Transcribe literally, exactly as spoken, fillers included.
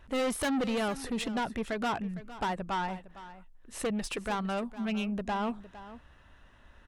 "There is somebody else who should not be forgotten, by the by," said Mister Brownlow, ringing the bell.